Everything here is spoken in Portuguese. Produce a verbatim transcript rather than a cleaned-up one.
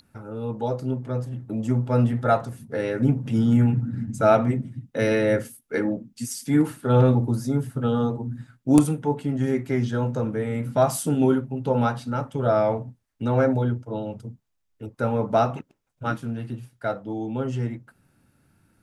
Ah, eu boto no pranto de um pano de prato é, limpinho, sabe? É, eu desfio o frango, cozinho o frango, uso um pouquinho de requeijão também, faço um molho com tomate natural, não é molho pronto. Então eu bato o tomate no liquidificador, manjericão.